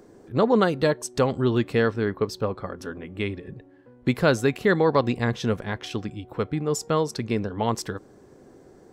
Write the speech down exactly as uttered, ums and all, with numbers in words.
Noble Knight decks don't really care if their equipped spell cards are negated, because they care more about the action of actually equipping those spells to gain their monster.